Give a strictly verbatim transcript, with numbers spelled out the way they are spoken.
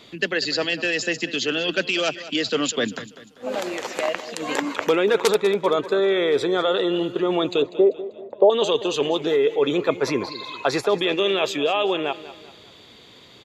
precisamente de esta institución educativa, y esto nos cuenta. Bueno, hay una cosa que es importante señalar en un primer momento, es que todos nosotros somos de origen campesino, así estamos viviendo en la ciudad o en la